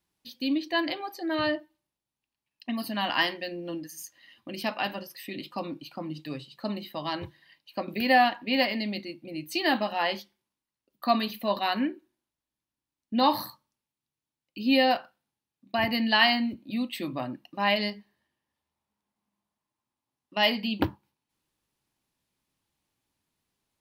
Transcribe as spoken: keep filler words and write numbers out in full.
die mich dann emotional, emotional einbinden und, das, und ich habe einfach das Gefühl, ich komme ich komm nicht durch, ich komme nicht voran. Ich komme weder, weder in den Medizinerbereich komme ich voran, noch hier bei den Laien-YouTubern, weil, weil die